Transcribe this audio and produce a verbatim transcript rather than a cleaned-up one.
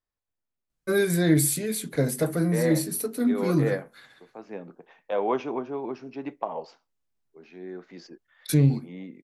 Exercício, cara, você tá fazendo É, exercício, tá eu tranquilo, cara. é, tô fazendo, cara. É, hoje, hoje, hoje é um dia de pausa. Hoje eu fiz, Sim. corri,